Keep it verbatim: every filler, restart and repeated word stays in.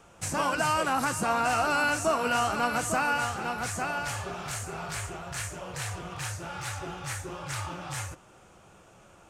مولانا حسن مولانا حسن